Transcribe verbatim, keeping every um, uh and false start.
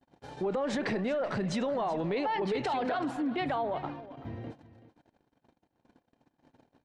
我当时肯定很激动啊，我没我没找詹姆斯，你别找我。